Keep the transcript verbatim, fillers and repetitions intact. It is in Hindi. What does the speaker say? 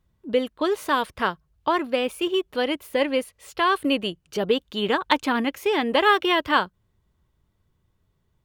बिल्कुल साफ था और वैसी ही त्वरित सर्विस स्टाफ ने दी जब एक कीड़ा अचानक से अंदर आ गया था।